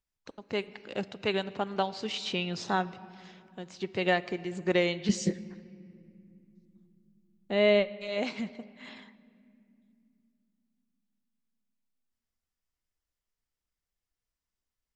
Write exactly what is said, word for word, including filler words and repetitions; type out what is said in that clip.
Tô pe... Eu tô pegando pra não dar um sustinho, sabe? Antes de pegar aqueles grandes. É, é.